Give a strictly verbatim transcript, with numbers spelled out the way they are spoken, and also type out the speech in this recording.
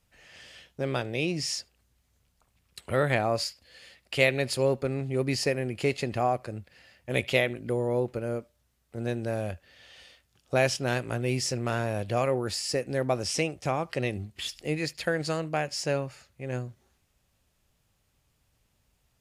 Then my niece, her house, cabinets will open. You'll be sitting in the kitchen talking, and a cabinet door will open up. And then the last night, my niece and my daughter were sitting there by the sink talking, and it just turns on by itself, you know.